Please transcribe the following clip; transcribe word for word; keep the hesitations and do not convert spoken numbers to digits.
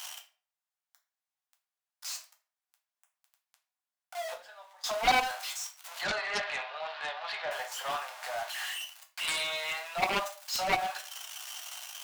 Yo diría que de música electrónica y no solamente